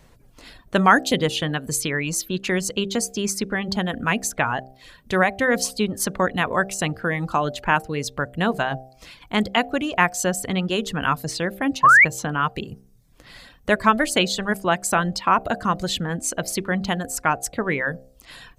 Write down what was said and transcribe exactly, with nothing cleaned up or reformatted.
The March edition of the series features H S D Superintendent Mike Scott, Director of Student Support Networks and Career and College Pathways Brooke Nova, and Equity, Access, and Engagement Officer Francesca Sanapi. Their conversation reflects on top accomplishments of Superintendent Scott's career,